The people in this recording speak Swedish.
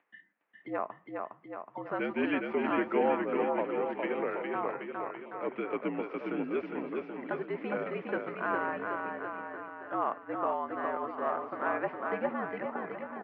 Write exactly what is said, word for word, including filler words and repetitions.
Ja, ja, ja. Och sen, det, det är lite som veganer och handbollsspelare. Ja, ja, ja. Att, det, att det måste sägas. Alltså det finns vissa som är, är ja, veganer och så, som är vettiga.